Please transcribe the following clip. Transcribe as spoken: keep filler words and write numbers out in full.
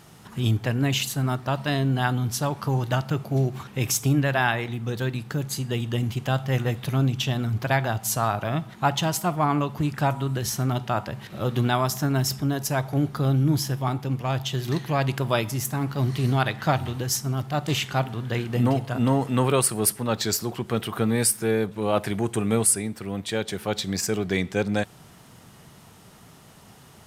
Internet și Sănătate ne anunțau că odată cu extinderea eliberării cărții de identitate electronice în întreaga țară, aceasta va înlocui cardul de sănătate. Dumneavoastră ne spuneți acum că nu se va întâmpla acest lucru, adică va exista în continuare cardul de sănătate și cardul de identitate. Nu, nu, nu vreau să vă spun acest lucru pentru că nu este atributul meu să intru în ceea ce face Ministerul de Interne.